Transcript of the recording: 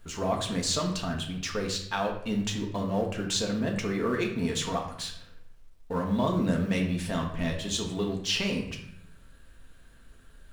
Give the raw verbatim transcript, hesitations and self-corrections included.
Those rocks may sometimes be traced out into unaltered sedimentary or igneous rocks, or among them may be found patches of little change